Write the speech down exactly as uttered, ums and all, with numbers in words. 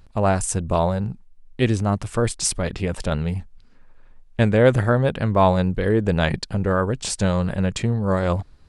"Alas," said Balin, "it is not the first despite he hath done me." And there the hermit and Balin buried the knight under a rich stone and a tomb royal.